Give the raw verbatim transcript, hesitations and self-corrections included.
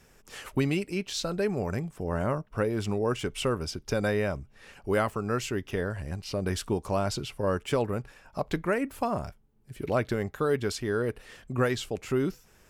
We meet each Sunday morning for our praise and worship service at ten a.m. We offer nursery care and Sunday school classes for our children up to grade five. If you'd like to encourage us here at Graceful Truth,